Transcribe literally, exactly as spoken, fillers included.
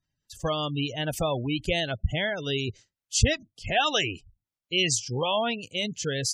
from the N F L weekend. Apparently, Chip Kelly is drawing interest